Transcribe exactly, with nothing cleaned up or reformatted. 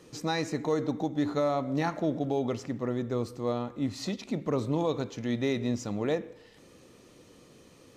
шестнайсет, който купиха няколко български правителства и всички празнуваха, че дойде един самолет.